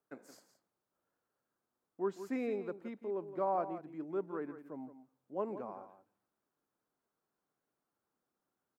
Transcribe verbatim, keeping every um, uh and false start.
We're seeing the people of God need to be liberated from one God.